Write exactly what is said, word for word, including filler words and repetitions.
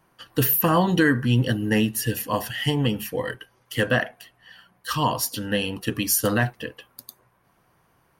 The founder being a native of Hemmingford, Quebec, caused the name to be selected.